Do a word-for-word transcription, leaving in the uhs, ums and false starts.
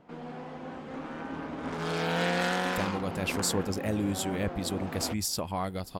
Támogatásról szólt az előző epizódunk, ezt visszahallgatható.